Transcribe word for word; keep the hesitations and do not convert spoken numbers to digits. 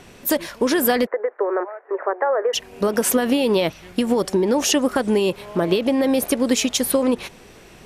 уже залито бетоном. Не хватало лишь благословения. И вот в минувшие выходные молебен на месте будущей часовни